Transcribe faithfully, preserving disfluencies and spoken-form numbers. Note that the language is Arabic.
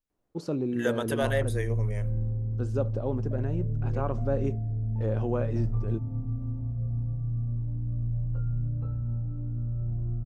توصل لل... لما تبقى نايم للمرحله دي. زيهم يعني. بالظبط، اول ما تبقى نايب هتعرف بقى ايه. آه، هو